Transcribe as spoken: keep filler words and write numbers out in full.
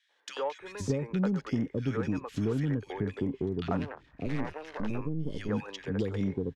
ꯗꯣꯀꯨꯃꯦꯟꯁꯤꯡ ꯑꯗꯨꯕꯨꯗꯤ ꯂꯣꯏꯅꯃꯛ ꯐꯨꯜꯐꯤꯜ ꯑꯣꯏꯔꯦ꯫ ꯑꯗꯨꯅ ꯃꯉꯣꯟꯗ ꯑꯗꯨꯝ ꯌꯧꯍꯟꯖꯔꯛꯂꯦ꯫